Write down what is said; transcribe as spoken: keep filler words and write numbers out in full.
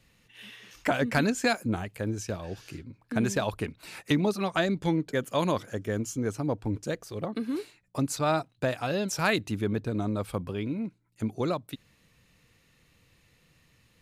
Kann, kann es ja, nein, kann es ja auch geben. Kann mhm. es ja auch geben. Ich muss noch einen Punkt jetzt auch noch ergänzen. Jetzt haben wir Punkt sechs, oder? Mhm. Und zwar bei allen Zeit, die wir miteinander verbringen, im Urlaub,